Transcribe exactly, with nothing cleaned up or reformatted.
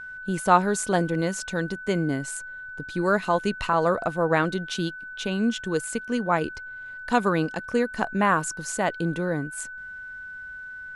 He saw her slenderness turn to thinness. The pure, healthy pallor of her rounded cheek changed to a sickly white, covering a clear-cut mask of set endurance.